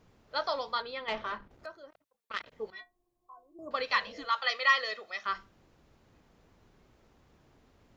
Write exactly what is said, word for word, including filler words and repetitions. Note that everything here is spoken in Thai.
แล้วตกลงตอนนี้ยังไงคะก็คือให้คนใหม่ถูกไหมตอนนี้คือบริการนี้คือรับอะไรไม่ได้เลยถูกไหมคะ